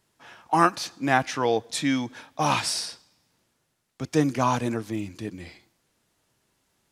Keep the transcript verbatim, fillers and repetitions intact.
aren't natural to us. But then God intervened, didn't he?